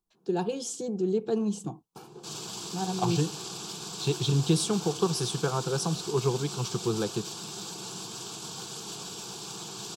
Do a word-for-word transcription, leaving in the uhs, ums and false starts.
de la réussite, de l'épanouissement. Voilà, Alors, j'ai, j'ai, j'ai une question pour toi, c'est super intéressant parce qu'aujourd'hui, quand je te pose la question,